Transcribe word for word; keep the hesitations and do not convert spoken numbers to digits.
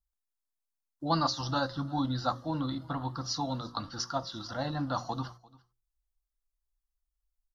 Он осуждает любую незаконную и провокационную конфискацию Израилем доходов